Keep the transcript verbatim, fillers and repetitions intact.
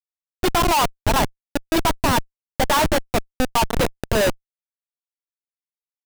ไม่ต้องรออะไรที่ต้องการจะได้เป็นผลตอนเด็กเลย